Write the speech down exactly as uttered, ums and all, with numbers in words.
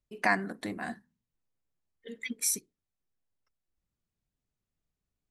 干了，对吗？定型。